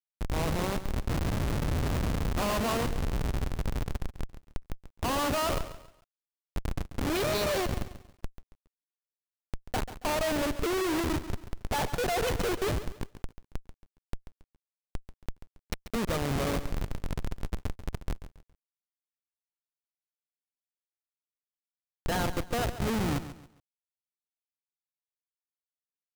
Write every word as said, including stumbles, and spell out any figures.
Uh-huh. Uh-huh. Uh-huh. Yeah. That's all in the food. That's it. You don't know. Now, with that move,